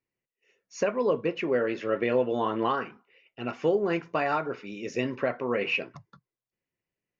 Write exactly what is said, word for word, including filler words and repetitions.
Several obituaries are available online, and a full-length biography is in preparation.